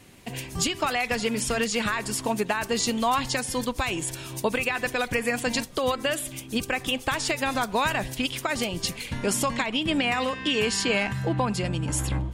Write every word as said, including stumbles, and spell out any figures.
De colegas de emissoras de rádios convidadas de norte a sul do país. Obrigada pela presença de todas e para quem está chegando agora, fique com a gente. Eu sou Karine Mello e este é o Bom Dia Ministro.